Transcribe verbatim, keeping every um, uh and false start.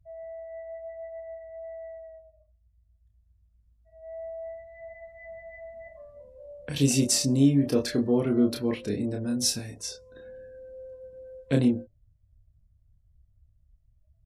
Er is iets nieuw dat geboren wilt worden in de mensheid. Een